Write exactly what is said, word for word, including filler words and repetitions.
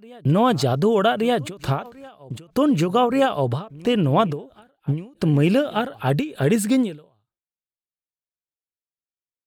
ᱱᱚᱣᱟ ᱡᱟᱹᱫᱩ ᱚᱲᱟᱜ ᱨᱮᱭᱟᱜ ᱡᱚᱛᱷᱟᱛ ᱡᱚᱛᱚᱱ ᱡᱚᱜᱟᱣ ᱨᱮᱭᱟᱜ ᱚᱵᱷᱟᱵ ᱛᱮ ᱱᱚᱣᱟ ᱫᱚ ᱧᱩᱛ, ᱢᱟᱹᱭᱞᱟᱹ ᱟᱨ ᱟᱹᱰᱤ ᱟᱹᱲᱤᱥ ᱜᱮ ᱧᱮᱞᱚᱜᱼᱟ ᱾